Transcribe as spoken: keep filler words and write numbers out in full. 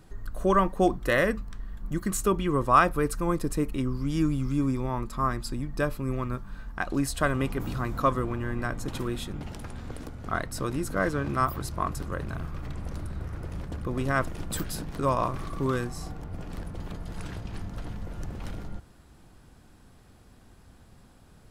quote-unquote dead, you can still be revived, but it's going to take a really, really long time. So you definitely want to at least try to make it behind cover when you're in that situation. Alright, so these guys are not responsive right now. But we have Tutsuga, who is...